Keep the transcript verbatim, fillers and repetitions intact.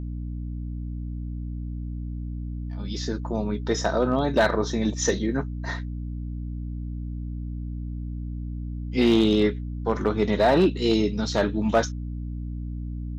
Oye, eso es como muy pesado, ¿no? El arroz en el desayuno. Eh, por lo general, eh, no sé, algún bas-